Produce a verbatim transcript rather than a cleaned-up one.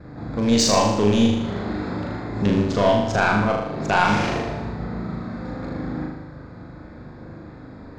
ตรงนี้สองตรงนี้หนึ่งสองสามครับสาม